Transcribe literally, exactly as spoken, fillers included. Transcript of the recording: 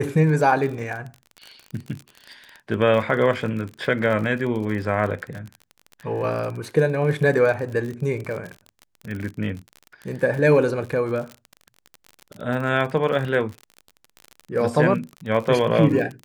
الاتنين مزعلني يعني. تبقى حاجة وحشة إن تشجع نادي ويزعلك يعني. هو مشكلة ان هو مش نادي واحد، ده الاتنين كمان. الاتنين. انت اهلاوي ولا زملكاوي بقى؟ أنا يعتبر أهلاوي، بس يعتبر. يعني يعتبر مش اه كتير ب- يعني.